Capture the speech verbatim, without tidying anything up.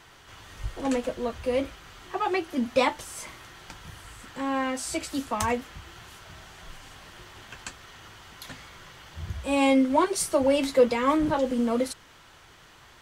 That'll make it look good. How about make the depth uh, sixty-five? And once the waves go down, that'll be noticed.